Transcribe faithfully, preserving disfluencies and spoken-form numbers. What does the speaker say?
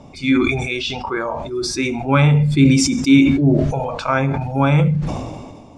you in Haitian Creole. You will say moins félicité ou one more time, moins